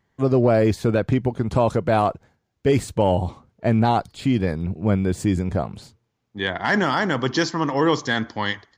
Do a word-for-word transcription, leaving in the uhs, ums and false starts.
of the way so that people can talk about baseball and not cheating when the season comes. Yeah, I know, I know. But just from an Orioles standpoint,